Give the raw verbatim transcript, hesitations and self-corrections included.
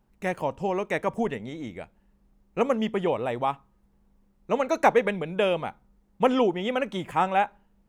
แกขอโทษแล้วแกก็พูดอย่างนี้อีกอะแล้วมันมีประโยชน์อะไรวะแล้วมันก็กลับไปเป็นเหมือนเดิมอะมันลูปอย่างนี้มันกี่ครั้งแล้ว